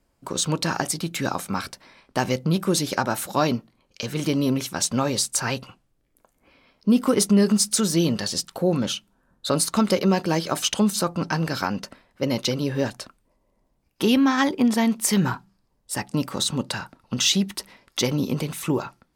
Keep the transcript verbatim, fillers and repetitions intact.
Nikos Mutter, als sie die Tür aufmacht. Da wird Nico sich aber freuen. Er will dir nämlich was Neues zeigen. Nico ist nirgends zu sehen, das ist komisch. Sonst kommt er immer gleich auf Strumpfsocken angerannt, wenn er Jenny hört. »Geh mal in sein Zimmer«, sagt Nikos Mutter und schiebt Jenny in den Flur.